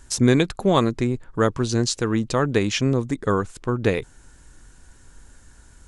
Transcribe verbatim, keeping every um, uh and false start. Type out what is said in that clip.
This minute quantity represents the retardation of the Earth per day.